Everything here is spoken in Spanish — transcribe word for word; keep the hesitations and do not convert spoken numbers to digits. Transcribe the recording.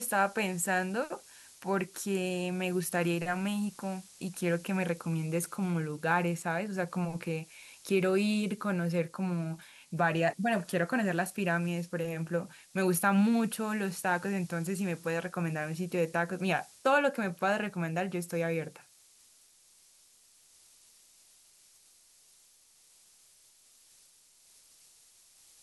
estaba pensando porque me gustaría ir a México y quiero que me recomiendes como lugares, ¿sabes? O sea, como que quiero ir, conocer como varias, bueno, quiero conocer las pirámides, por ejemplo. Me gustan mucho los tacos, entonces si me puedes recomendar un sitio de tacos, mira, todo lo que me puedas recomendar, yo estoy abierta.